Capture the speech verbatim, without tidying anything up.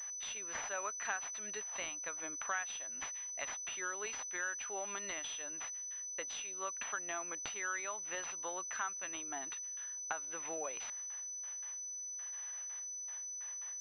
She was so accustomed to think of impressions as purely spiritual monitions that she looked for no material, visible accompaniment of the voice.